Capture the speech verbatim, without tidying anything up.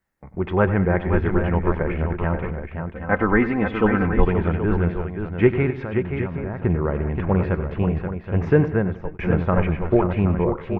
which led him back to his original profession of accounting. After raising his children and building his own business, J K decided to jump back into writing in twenty seventeen, and since then has published an astonishing fourteen books,